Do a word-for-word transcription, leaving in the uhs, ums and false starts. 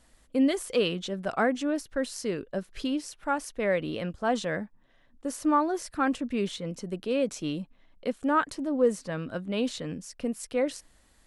In this age of the arduous pursuit of peace, prosperity, and pleasure, the smallest contribution to the gaiety, if not to the wisdom of nations, can scarce